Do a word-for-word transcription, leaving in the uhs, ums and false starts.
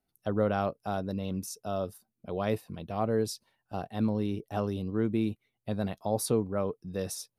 I wrote out uh, the names of my wife and my daughters, uh, Emily, Ellie, and Ruby. And then I also wrote this